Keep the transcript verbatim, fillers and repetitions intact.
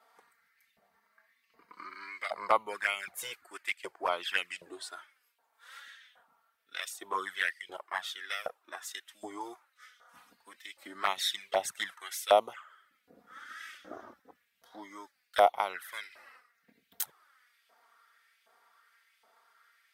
M'pa bon garantie côté que pour agir bit de ça. Là c'est bon rivière que notre machine là, là c'est tout yo. Côté que machine parce qu'il prend sable pour yo ka alfan.